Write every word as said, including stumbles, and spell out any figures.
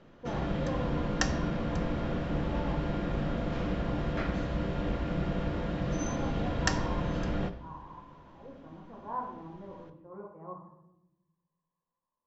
Yo lo que hago es